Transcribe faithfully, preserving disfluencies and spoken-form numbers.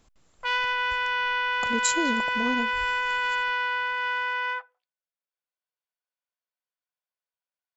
включи звук моря